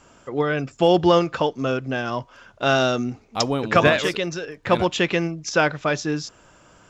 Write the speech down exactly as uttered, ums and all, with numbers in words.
We're in full blown cult mode now. Um, I went a couple that, chickens, a couple chicken sacrifices.